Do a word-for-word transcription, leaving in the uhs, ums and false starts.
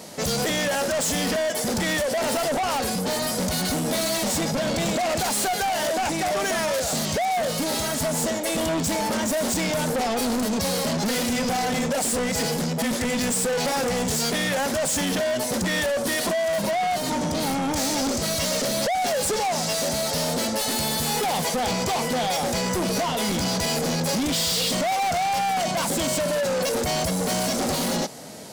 E é desse jeito que eu vou usar no vale. Mente pra mim, toda C D, mercadorias. Mas você me ilude, mas eu te adoro. Menina, ainda sente que finge ser carente. E é desse jeito que eu te provoco. Toca, toca, tu vale. Estourou da C C D.